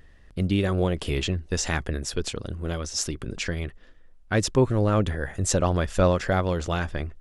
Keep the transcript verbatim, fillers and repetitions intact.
Indeed, on one occasion, this happened in Switzerland when I was asleep in the train, I had spoken aloud to her and set all my fellow travelers laughing.